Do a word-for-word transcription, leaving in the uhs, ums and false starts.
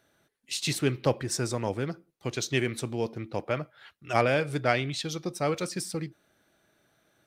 ścisłym topie sezonowym, chociaż nie wiem, co było tym topem, ale wydaje mi się, że to cały czas jest solidny